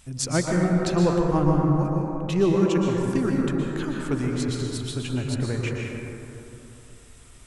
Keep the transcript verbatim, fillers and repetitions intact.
It's I can tell upon what geological theory to account for the existence of such an excavation.